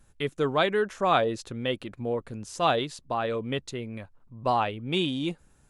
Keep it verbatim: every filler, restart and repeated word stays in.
If the writer tries to make it more concise by omitting "by me,"